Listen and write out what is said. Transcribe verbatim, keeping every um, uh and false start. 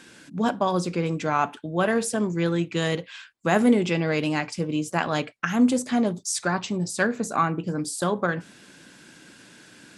what balls are getting dropped? What are some really good revenue generating activities that like, I'm just kind of scratching the surface on because I'm so burned